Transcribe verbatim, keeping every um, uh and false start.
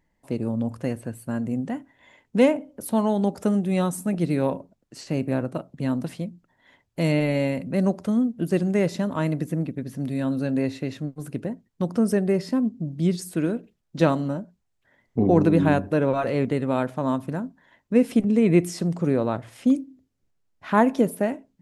veriyor o noktaya seslendiğinde ve sonra o noktanın dünyasına giriyor şey bir arada bir anda film. Ee, ve noktanın üzerinde yaşayan aynı bizim gibi bizim dünyanın üzerinde yaşayışımız gibi noktanın üzerinde yaşayan bir sürü canlı orada bir Oo. hayatları var evleri var falan filan ve fille iletişim kuruyorlar. Fil herkese